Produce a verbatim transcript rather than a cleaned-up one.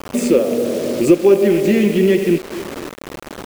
заплатив деньги неким